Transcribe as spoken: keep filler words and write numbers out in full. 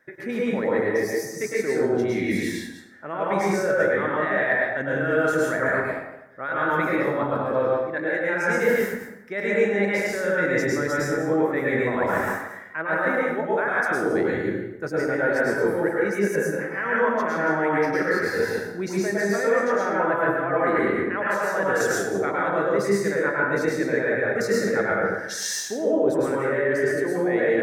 The key point is six orange juice, and I'll be serving, I'm there, and the nervous wreck, right? And I'm thinking, oh my God, you know, as if getting in the next serving is the most important thing in life. And I think what that taught me, doesn't mean I don't still for it, is that how much our mind tricks us. We spend so much of our life worrying outside of sport about whether this is going to happen, this is going to happen, this is going to happen. Sport was one of the areas that taught me